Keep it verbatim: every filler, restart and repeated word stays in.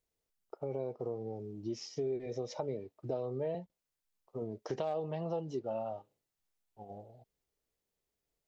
그래, 그러면 니스에서 삼 일. 그 다음에, 그러면 그 다음 행선지가, 어,